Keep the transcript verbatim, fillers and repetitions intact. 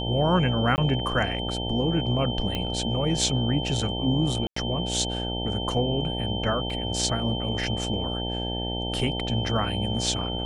Worn and rounded crags, bloated mudplains, noisome reaches of ooze which once were the cold and dark and silent ocean floor, caked and drying in the sun.